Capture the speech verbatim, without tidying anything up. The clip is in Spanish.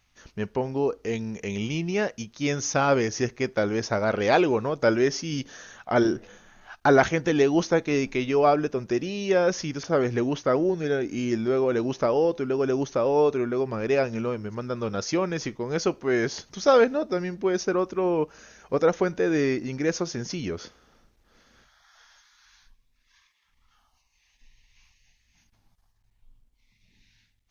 Me pongo en, en línea y quién sabe si es que tal vez agarre algo, ¿no? Tal vez si al, a la gente le gusta que, que yo hable tonterías y tú sabes, le gusta a uno y, le- y luego le gusta a otro y luego le gusta a otro y luego me agregan y luego me mandan donaciones y con eso pues, tú sabes, ¿no? También puede ser otro, otra fuente de ingresos sencillos.